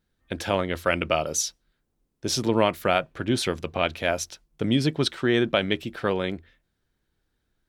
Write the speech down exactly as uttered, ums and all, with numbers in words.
and telling a friend about us. This is Laurent Fratt, producer of the podcast. The music was created by Mickey Curling